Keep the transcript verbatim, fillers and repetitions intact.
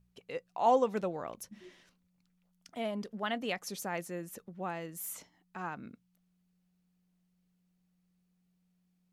all over the world. And one of the exercises was um,